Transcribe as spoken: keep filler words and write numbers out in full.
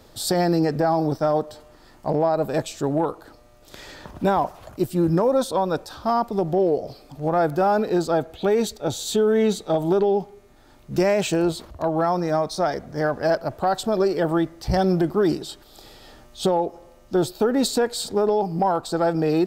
sanding it down without a lot of extra work. Now, if you notice on the top of the bowl, what I've done is I've placed a series of little gashes around the outside. They're at approximately every ten degrees. So there's thirty-six little marks that I've made,